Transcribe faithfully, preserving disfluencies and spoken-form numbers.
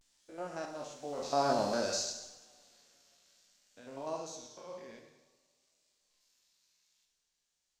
We don't have much more time on this. And while this is